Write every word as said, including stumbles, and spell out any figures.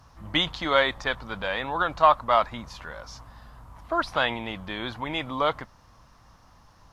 B Q A tip of the day, and we're going to talk about heat stress. First thing you need to do is we need to look at